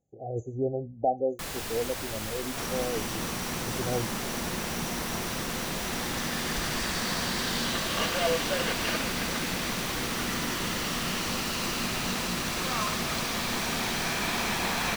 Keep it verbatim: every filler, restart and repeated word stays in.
A veces vienen bandas de toda Latinoamérica y,